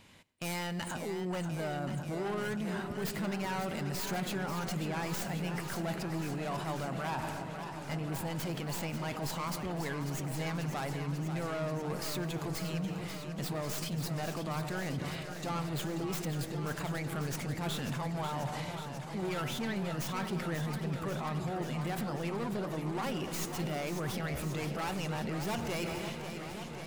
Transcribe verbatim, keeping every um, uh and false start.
And when the board was coming out and the stretcher onto the ice, I think collectively we all held our breath. And he was then taken to Saint Michael's Hospital, where he was examined by the neurosurgical team, as well as the team's medical doctor. And Don was released and has been recovering from his concussion at home, while we are hearing that his hockey career has been put on hold indefinitely. A little bit of a light today. We're hearing from Dave Bradley on that news update.